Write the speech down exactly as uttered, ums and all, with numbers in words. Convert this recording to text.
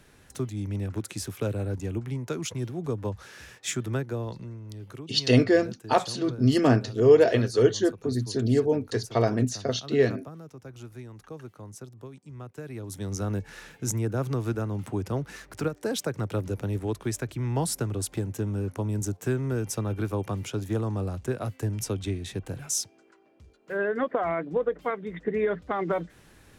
W studiu imienia Budki Suflera Radia Lublin to już niedługo, bo siódmego grudnia... Ich denke, absolut niemand würde eine solche Positionierung des Parlaments verstehen. Pana to także wyjątkowy koncert, bo i materiał związany z niedawno wydaną płytą, która też tak naprawdę, panie Włodku, jest takim mostem rozpiętym pomiędzy tym, co nagrywał pan przed wieloma laty, a tym, co dzieje się teraz. No tak, Włodek Pawlik Trio Standard